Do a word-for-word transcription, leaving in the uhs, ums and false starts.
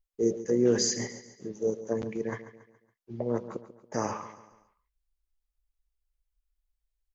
leta yose bizatangira umwaka utaha